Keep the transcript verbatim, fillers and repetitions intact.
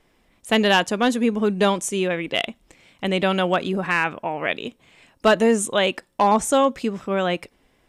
Send it out to a bunch of people who don't see you every day and they don't know what you have already. But there's like also people who are like,